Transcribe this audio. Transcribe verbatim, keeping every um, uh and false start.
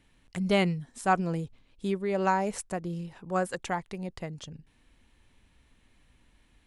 And then, suddenly, he realized that he was attracting attention.